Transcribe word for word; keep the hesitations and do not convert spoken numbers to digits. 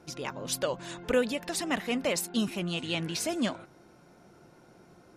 de agosto. Proyectos emergentes, ingeniería en diseño.